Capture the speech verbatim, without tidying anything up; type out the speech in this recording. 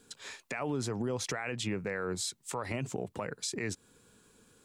that was a real strategy of theirs for a handful of players, is